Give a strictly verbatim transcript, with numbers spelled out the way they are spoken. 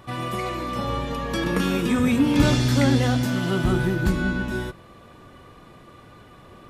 Ngayu'y nakalaan